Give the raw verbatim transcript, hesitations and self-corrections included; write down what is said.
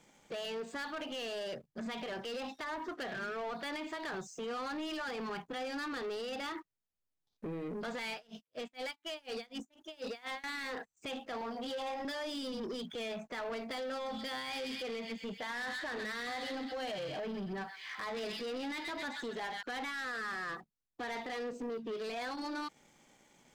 tensa porque, o sea, creo que ella estaba súper rota en esa canción y lo demuestra de una manera. Mm. O sea, es- esa es la que ella dice que ella se está hundiendo y, y que está vuelta loca y que necesita sanar y no puede. Oye, no. Adele tiene una capacidad para, para transmitirle a uno